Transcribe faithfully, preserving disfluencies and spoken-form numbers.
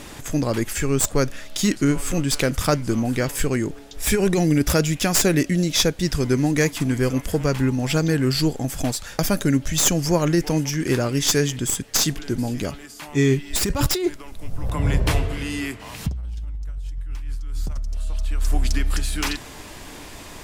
fondre avec Furio Squad qui eux font du scan trad de manga Furio. Furugang ne traduit qu'un seul et unique chapitre de manga qui ne verront probablement jamais le jour en France, afin que nous puissions voir l'étendue et la richesse de ce type de manga. Et c'est parti! Faut que je dépressurise.